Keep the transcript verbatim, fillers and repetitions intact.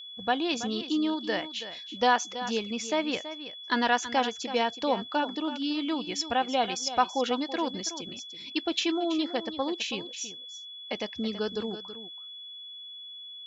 болезней и неудач, даст дельный совет. Она расскажет тебе о том, как другие люди справлялись с похожими трудностями и почему у них это получилось. Это книга «Друг».